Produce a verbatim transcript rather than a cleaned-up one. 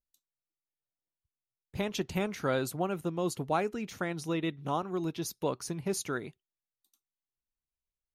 Panchatantra is one of the most widely translated non-religious books in history.